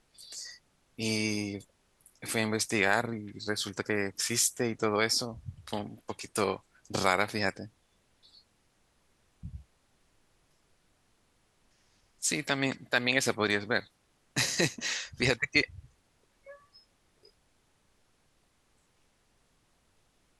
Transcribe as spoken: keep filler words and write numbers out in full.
Y fui a investigar y resulta que existe y todo eso. Fue un poquito rara, fíjate. Sí, también, también esa podrías ver. Fíjate que